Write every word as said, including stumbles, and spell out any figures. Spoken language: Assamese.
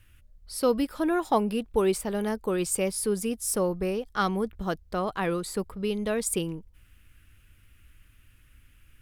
ছবিখনৰ সংগীত পৰিচালনা কৰিছে সুজিত চৌবে, আমোদ ভট্ট আৰু সুখৱিন্দৰ সিং।